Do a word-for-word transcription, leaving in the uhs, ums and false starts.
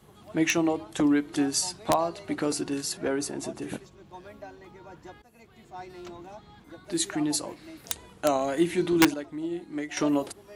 Make sure not to rip this part because it is very sensitive. This screen is out. Uh, if you do this like me, make sure not